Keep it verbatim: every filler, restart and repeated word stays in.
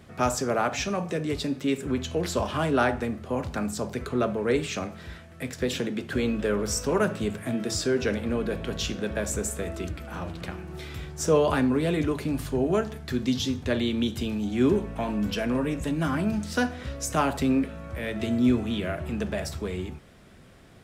passive eruption of the adjacent teeth, which also highlight the importance of the collaboration, especially between the restorative and the surgeon, in order to achieve the best aesthetic outcome. So I'm really looking forward to digitally meeting you on January the ninth, starting uh, the new year in the best way.